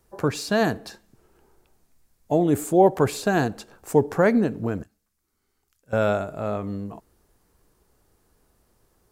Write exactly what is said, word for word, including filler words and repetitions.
percent, only four percent for pregnant women. Uh, um,